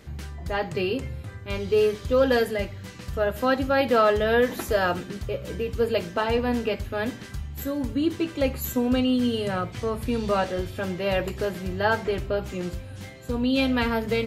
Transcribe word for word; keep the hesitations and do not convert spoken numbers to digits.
that day, and they told us like for forty-five dollars um, it, it was like buy one get one. So we picked like so many uh, perfume bottles from there because we love their perfumes. So me and my husband